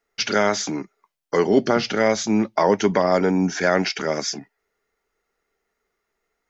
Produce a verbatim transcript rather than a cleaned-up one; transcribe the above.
Straßen: Europastraßen, Autobahnen, Fernstraßen.